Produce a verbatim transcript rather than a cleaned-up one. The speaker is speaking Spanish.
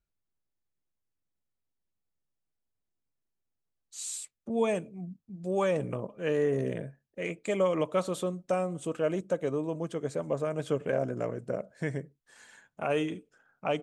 S- Buen, bueno, eh, es que lo- los casos son tan surrealistas que dudo mucho que sean basados en hechos reales, la verdad. Hay, hay